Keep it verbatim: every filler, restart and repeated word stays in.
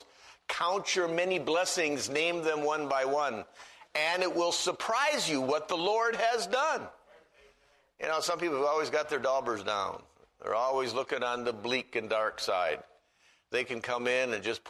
Count your many blessings, name them one by one, and it will surprise you what the Lord has done. You know, some people have always got their daubers down. They're always looking on the bleak and dark side. They can come in and just